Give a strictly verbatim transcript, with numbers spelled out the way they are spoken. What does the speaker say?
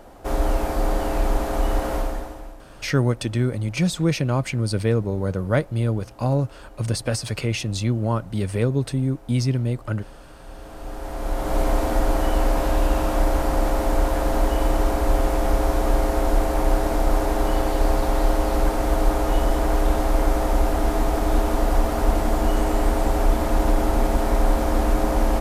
Sure what to do, and you just wish an option was available where the right meal with all of the specifications you want be available to you, easy to make under